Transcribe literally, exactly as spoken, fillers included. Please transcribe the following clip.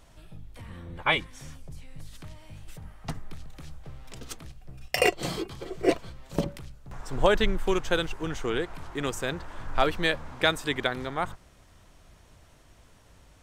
Nice. Zum heutigen Foto-Challenge Unschuldig, Innocent, habe ich mir ganz viele Gedanken gemacht.